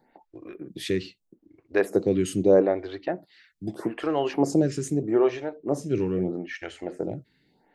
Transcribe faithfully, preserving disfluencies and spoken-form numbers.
şey destek alıyorsun değerlendirirken. Bu kültürün oluşması meselesinde biyolojinin nasıl bir rol oynadığını düşünüyorsun mesela?